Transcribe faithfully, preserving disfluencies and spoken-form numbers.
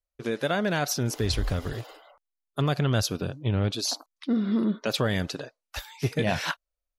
that I'm in abstinence-based recovery. I'm not going to mess with it. You know, it just, mm-hmm. that's where I am today. Yeah.